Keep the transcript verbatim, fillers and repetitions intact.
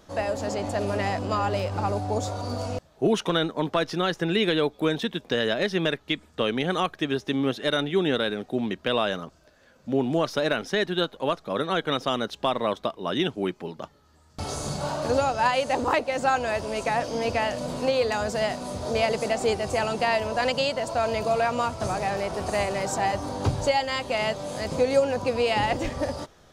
Ja sitten semmoinen maalihalukkuus. Huuskonen on paitsi naisten liigajoukkueen sytyttäjä ja esimerkki, toimii hän aktiivisesti myös erän junioreiden kummipelaajana. Muun muassa erän C-tytöt ovat kauden aikana saaneet sparrausta lajin huipulta. Se on vähän itse vaikea sanoa, että mikä, mikä niille on se mielipide siitä, että siellä on käynyt, mutta ainakin itsestä on niin ollut ihan mahtavaa käydä niiden treeneissä. Että siellä näkee, että, että kyllä junnutkin vie. Että